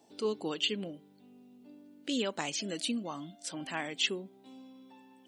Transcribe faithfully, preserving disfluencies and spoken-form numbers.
多国之母，必有百姓的君王从他而出。